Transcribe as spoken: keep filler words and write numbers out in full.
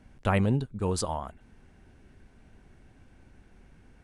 Diamond goes on.